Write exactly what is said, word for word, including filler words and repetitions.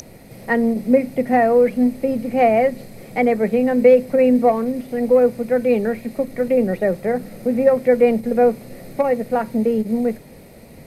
and milk the cows and feed the calves and everything, and bake cream buns and go out for their dinners and cook their dinners out there. We'd be out there then till about five o'clock in the evening with